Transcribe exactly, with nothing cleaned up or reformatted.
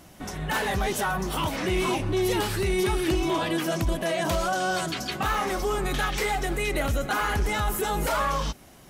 Đã lại mấy trăm học đi, học đi trước, khi, trước khi mọi điều dần tồi tệ hơn. Bao niềm vui người ta biết đến thi đều giờ tan theo sương gió.